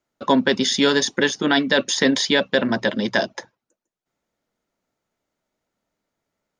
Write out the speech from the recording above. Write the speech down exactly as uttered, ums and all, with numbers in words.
la competició després d'un any d'absència per maternitat.